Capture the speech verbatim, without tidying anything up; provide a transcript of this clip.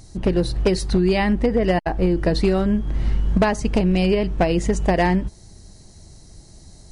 que los estudiantes de la educación básica y media del país estarán